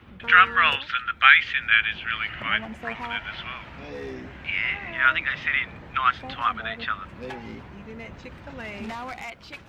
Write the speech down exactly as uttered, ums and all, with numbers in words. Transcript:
The drum rolls and the bass in that is really quite prominent as well. Yeah, yeah, I think they sit in nice and tight with each other. Eating at Chick-fil-A. Now we're at Chick-fil-A.